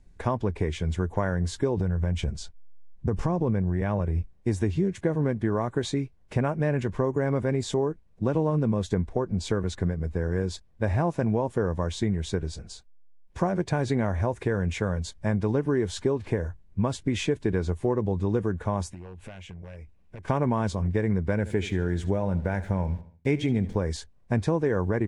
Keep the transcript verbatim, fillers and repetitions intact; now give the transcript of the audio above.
complications requiring skilled interventions. The problem in reality is the huge government bureaucracy cannot manage a program of any sort, let alone the most important service commitment there is, the health and welfare of our senior citizens. Privatizing our healthcare insurance and delivery of skilled care must be shifted as affordable delivered costs the old-fashioned way, economize on getting the beneficiaries well and back home, aging in place, until they are ready